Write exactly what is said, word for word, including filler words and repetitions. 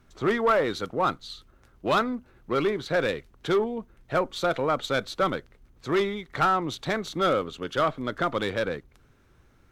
Three ways at once. One, relieves headache. Two, helps settle upset stomach. Three, calms tense nerves, which often accompany headache.